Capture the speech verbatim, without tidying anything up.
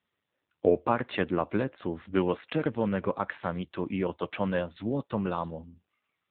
Oparcie dla pleców było z czerwonego aksamitu i otoczone złotą lamą.